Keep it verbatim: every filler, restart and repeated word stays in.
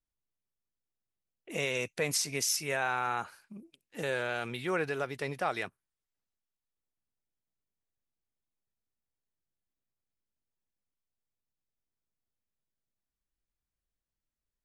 E pensi che sia eh, migliore della vita in Italia?